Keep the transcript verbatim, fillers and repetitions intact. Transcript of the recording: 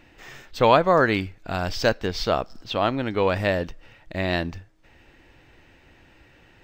So I've already uh, set this up, so I'm going to go ahead and